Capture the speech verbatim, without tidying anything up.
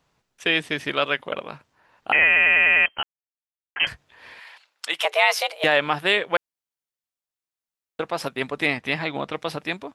Sí, sí, sí, la recuerda. Ah, ¿y qué te iba a decir? Y además de, bueno, otro pasatiempo tienes, ¿tienes algún otro pasatiempo?